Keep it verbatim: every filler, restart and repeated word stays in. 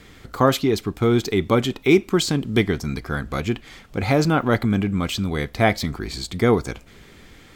Karski has proposed a budget eight percent bigger than the current budget, but has not recommended much in the way of tax increases to go with it.